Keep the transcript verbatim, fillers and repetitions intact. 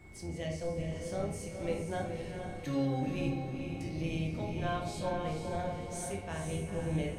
L'optimisation des descentes, c'est que maintenant, tous les, les conteneurs sont maintenant séparés pour mettre